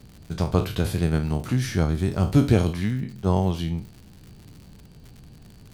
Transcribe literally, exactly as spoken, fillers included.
n'étant pas tout à fait les mêmes non plus, je suis arrivé un peu perdu dans une